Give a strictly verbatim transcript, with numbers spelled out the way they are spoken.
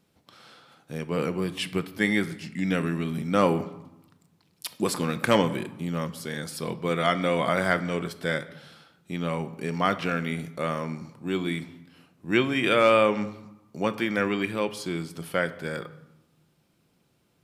And, but, but, but the thing is that you never really know what's going to come of it, you know what I'm saying? So, but I know, I have noticed that, you know, in my journey, um, really, really, um, one thing that really helps is the fact that